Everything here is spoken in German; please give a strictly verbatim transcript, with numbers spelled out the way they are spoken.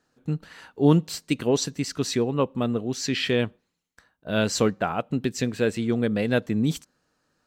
Und die große Diskussion, ob man russische äh, Soldaten bzw. junge Männer, die nicht